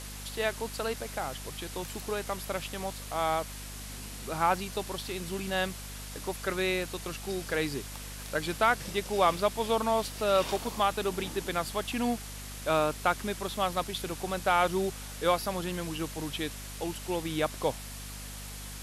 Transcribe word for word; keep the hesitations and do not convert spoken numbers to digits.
prostě jako celý pekář, protože toho cukru je tam strašně moc a hází to prostě inzulínem, jako v krvi je to trošku crazy. Takže tak, děkuju vám za pozornost, pokud máte dobrý tipy na svačinu, tak mi prosím vás napište do komentářů, jo a samozřejmě můžu doporučit oldschoolový jabko.